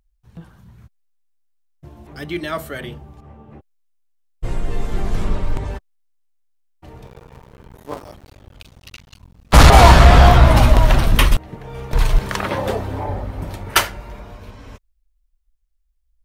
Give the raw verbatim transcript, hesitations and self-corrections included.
I do now, Freddy. Fuck.